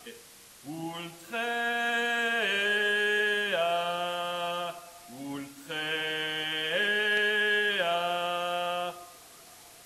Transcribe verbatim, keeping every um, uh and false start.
Ultrea, Ultrea.